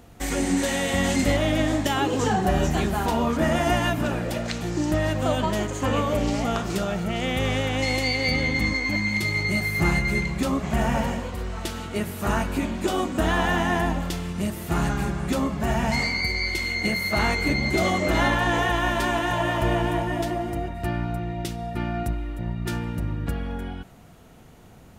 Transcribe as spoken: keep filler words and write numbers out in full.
And I will love you forever. Never let go of your hand. If I could go back, if I could go back, if I could go back, if I could go back.